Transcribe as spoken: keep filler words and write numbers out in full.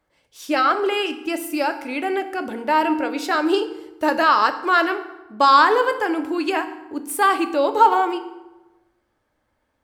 Hamleys इत्यस्य क्रीडनकभण्डारं प्रविशामि तदा आत्मानं बालवत् अनुभूय उत्साहितो भवामि।